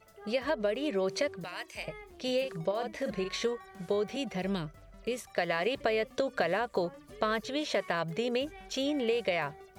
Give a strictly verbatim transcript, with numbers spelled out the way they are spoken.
यह बड़ी रोचक बात है कि एक बौद्ध भिक्षु बोधिधर्मा इस कलारीपयत्तु कला को पांचवीं शताब्दी में चीन ले गया।